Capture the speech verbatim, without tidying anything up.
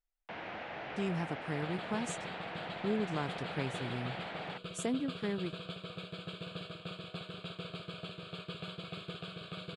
Do you have a prayer request? We would love to pray for you. Send your prayer request.